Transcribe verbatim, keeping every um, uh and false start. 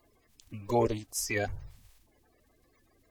Gorizia